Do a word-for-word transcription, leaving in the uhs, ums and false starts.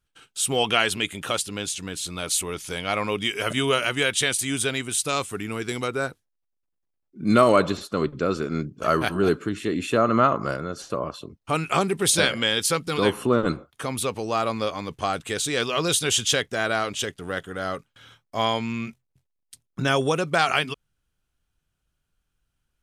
small guys making custom instruments and that sort of thing. I don't know. Do you, have you uh, have you had a chance to use any of his stuff, or do you know anything about that? No, I just know he does it, and I really appreciate you shouting him out, man. That's awesome. one hundred percent, man. It's something Go that Flynn. comes up a lot on the on the podcast. So, yeah, our listeners should check that out and check the record out. Um, now, what about... I,